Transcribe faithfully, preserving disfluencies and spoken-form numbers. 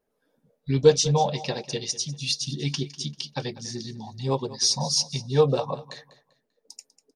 Le bâtiment est caractéristique du style éclectique avec des éléments néo-Renaissance et néo-baroque.